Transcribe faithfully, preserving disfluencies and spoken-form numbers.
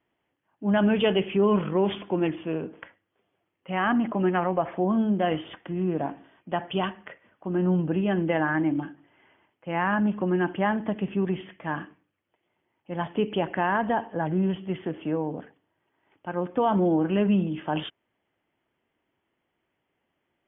una meggia de fior rosso come il fuoco, che ami come una roba fonda e scura, da piac come un brian dell'anima, che ami come una pianta che fiorisca, e la te piacada la luz di se fior, per il tuo amor le vi fa